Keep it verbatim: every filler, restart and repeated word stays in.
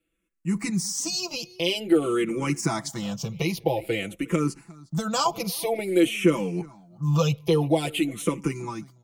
You can see the anger in White Sox fans and baseball fans because they're now consuming this show like they're watching something like